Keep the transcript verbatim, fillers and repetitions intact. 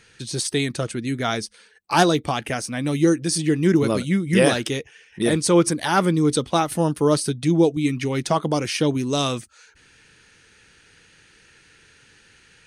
to stay in touch with you guys. I like podcasts, and I know you're this is you're new to it, Love but you you yeah. like it. Yeah. And so it's an avenue, it's a platform for us to do what we enjoy, talk about a show we love.